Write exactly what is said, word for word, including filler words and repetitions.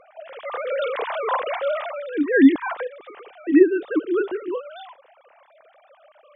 Here you have it. It is as simple as it looks.